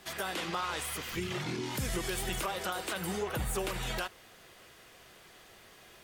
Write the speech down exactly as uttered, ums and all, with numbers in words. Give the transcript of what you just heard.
Deine Ma ist zufrieden. Du bist nicht weiter als ein Hurensohn.